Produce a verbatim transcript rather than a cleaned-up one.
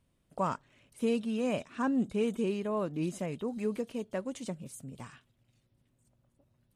과 세 기의 함 대대일어 뇌사에도 요격했다고 주장했습니다.